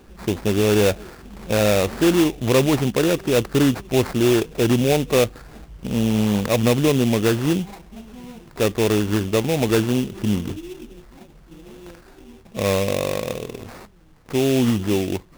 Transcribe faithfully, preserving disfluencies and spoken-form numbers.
собственно говоря, с целью в рабочем порядке открыть после ремонта обновленный магазин, который здесь давно, магазин книги. Кто увидел